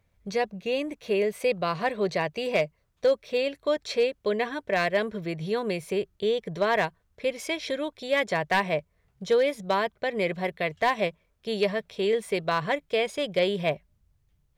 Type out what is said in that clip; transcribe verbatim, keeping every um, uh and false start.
जब गेंद खेल से बाहर हो जाती है, तो खेल को छह पुनः प्रारंभ विधियों में से एक द्वारा फिर से शुरू किया जाता है, जो इस बात पर निर्भर करता है कि यह खेल से बाहर कैसे गई है।